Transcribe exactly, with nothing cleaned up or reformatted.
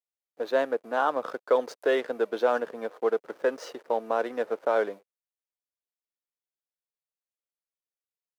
We zijn met name gekant tegen de bezuinigingen voor de preventie van marinevervuiling.